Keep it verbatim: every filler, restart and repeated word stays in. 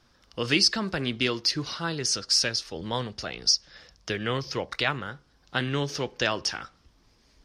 This company built two highly successful monoplanes, the Northrop Gamma and Northrop Delta.